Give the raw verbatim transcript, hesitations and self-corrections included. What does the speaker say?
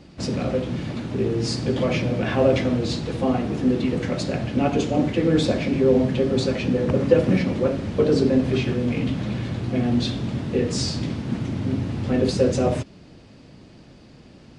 About it is the question of how that term is defined within the Deed of Trust Act. Not just one particular section here, one particular section there, but the definition of what, what does a beneficiary mean. And it's, plaintiff sets out